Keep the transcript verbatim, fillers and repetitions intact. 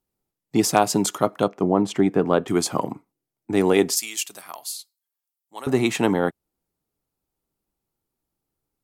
The assassins crept up the one street that led to his home. They laid siege to the house. One of the Haitian Americans